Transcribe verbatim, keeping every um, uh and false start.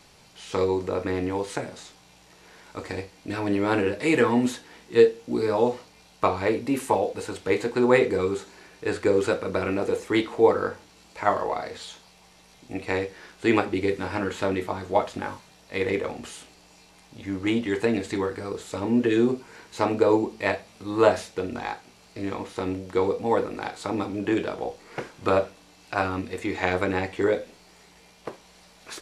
So the manual says. Okay, now when you run it at eight ohms, it will, by default, this is basically the way it goes, is goes up about another three quarter power-wise. Okay, so you might be getting one hundred seventy-five watts now at eight ohms. You read your thing and see where it goes. Some do, some go at less than that. You know, some go at more than that. Some of them do double. But um, if you have an accurate